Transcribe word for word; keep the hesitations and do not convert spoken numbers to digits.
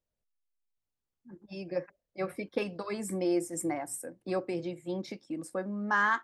Amiga, eu fiquei dois meses nessa e eu perdi vinte quilos. Foi